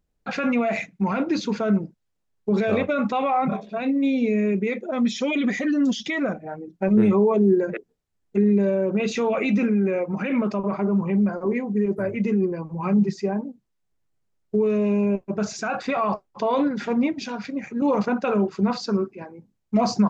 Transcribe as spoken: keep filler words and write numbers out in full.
فني واحد، مهندس وفني. اه. وغالبا طبعا الفني بيبقى مش هو اللي بيحل المشكلة، يعني الفني مم. هو ال- ال- ماشي، هو ايد المهمة طبعا، حاجة مهمة قوي، وبيبقى مم. ايد المهندس يعني. وبس ساعات في اعطال الفنيين مش عارفين يحلوها، فانت لو في نفس ال- يعني مصنع